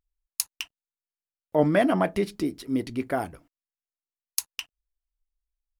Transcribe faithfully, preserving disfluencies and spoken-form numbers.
Omena matich tich mit gi kado.